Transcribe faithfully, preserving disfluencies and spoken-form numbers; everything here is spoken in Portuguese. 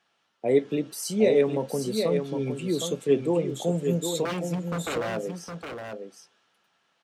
A epilepsia, a epilepsia é uma condição é uma que envia o sofredor em convulsões incontroláveis.